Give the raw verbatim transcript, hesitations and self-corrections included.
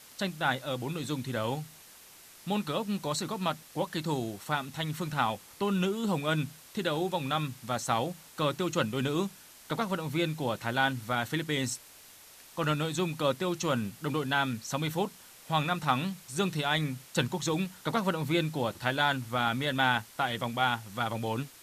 tranh tài ở bốn nội dung thi đấu. Môn cờ ốc có sự góp mặt của kỳ thủ Phạm Thanh Phương Thảo, Tôn Nữ Hồng Ân thi đấu vòng năm và sáu cờ tiêu chuẩn đôi nữ gặp các vận động viên của Thái Lan và Philippines. Còn ở nội dung cờ tiêu chuẩn đồng đội nam sáu mươi phút, Hoàng Nam Thắng, Dương Thị Anh, Trần Quốc Dũng gặp các vận động viên của Thái Lan và Myanmar tại vòng ba và vòng bốn.